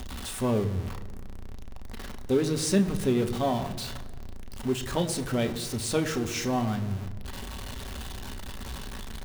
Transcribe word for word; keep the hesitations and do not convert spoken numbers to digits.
foe. There is a sympathy of heart which consecrates the social shrine